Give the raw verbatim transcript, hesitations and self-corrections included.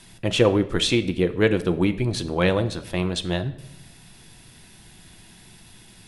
And shall we proceed to get rid of the weepings and wailings of famous men?